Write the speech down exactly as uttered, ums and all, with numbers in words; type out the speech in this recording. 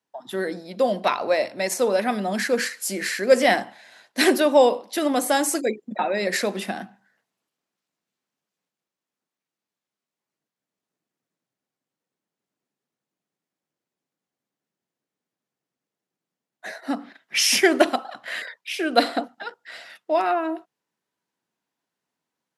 就是移动靶位，每次我在上面能射几十个箭，但最后就那么三四个移动靶位也射不全。是的，是的，哇。